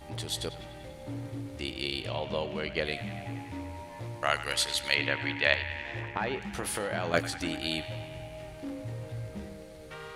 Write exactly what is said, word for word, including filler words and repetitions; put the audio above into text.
into still D E, although we're getting progress is made every day. I prefer L X D E